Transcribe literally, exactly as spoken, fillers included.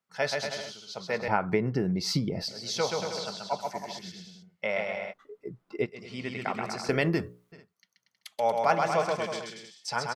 Kristus som den her ventede Messias. De så ham som opfyldelsen af hele det gamle testamente. Og bare lige for at knytte tanken